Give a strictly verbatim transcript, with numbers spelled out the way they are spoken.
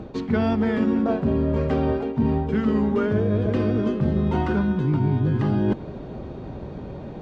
It's coming back to welcome me.